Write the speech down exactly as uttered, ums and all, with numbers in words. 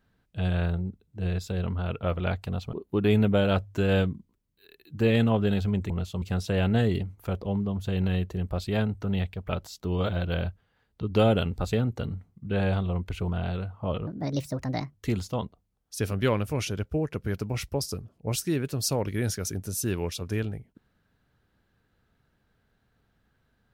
Eh, det säger de här överläkarna. Och det innebär att eh, det är en avdelning som inte som kan säga nej. För att om de säger nej till en patient och nekar plats, då, är det, då dör den patienten. Det handlar om personer som har livshotande tillstånd. Stefan Bjarnefors är reporter på Göteborgs-Posten och har skrivit om Sahlgrenskas intensivvårdsavdelning.